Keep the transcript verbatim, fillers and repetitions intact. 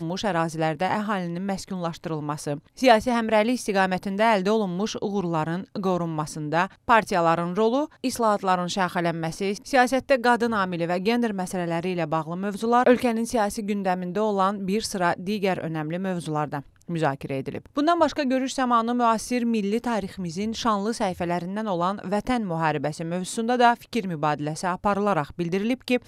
olunmuş ərazilərdə əhalinin məskunlaşdırılması, siyasi həmrəylik istiqamətində əldə olunmuş uğurların qorunmasında partiyaların rolu, islahatların şaxələnməsi, siyasətdə qadın amili və gender məsələləri ilə bağlı mövzular ölkənin siyasi gündəmində olan bir sıra digər önəmli mövzularda müzakirə edilib. Bundan başqa görüş zamanı müasir milli tariximizin şanlı səhifələrindən olan Vətən müharibəsi mövzusunda da fikir mübadiləsi aparılaraq bildirilib ki,